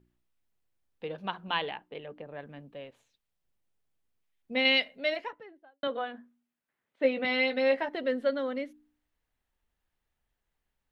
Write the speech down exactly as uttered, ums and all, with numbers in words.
pero es más mala de lo que realmente es. Me, me dejas pensando con... Sí, me, me dejaste pensando con eso.